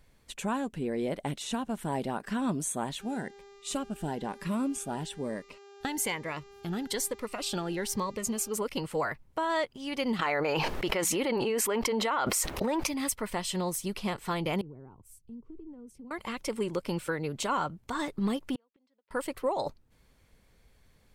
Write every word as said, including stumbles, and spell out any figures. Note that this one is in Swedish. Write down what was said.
Trial period at shopify.com slash work. Shopify.com slash work. I'm Sandra, and I'm just the professional your small business was looking for. But you didn't hire me because you didn't use LinkedIn Jobs. LinkedIn has professionals you can't find anywhere else, including those who aren't actively looking for a new job, but might be open to the perfect role.